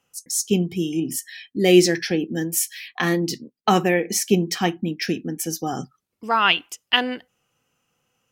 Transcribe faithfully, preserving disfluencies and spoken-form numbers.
skin peels, laser treatments, and other skin tightening treatments as well. Right. And